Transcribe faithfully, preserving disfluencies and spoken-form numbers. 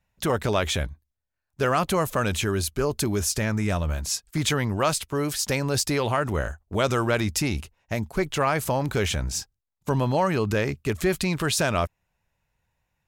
to our collection. Their outdoor furniture is built to withstand the elements, featuring rust-proof stainless steel hardware, weather-ready teak, and quick-dry foam cushions. For Memorial Day, get fifteen percent off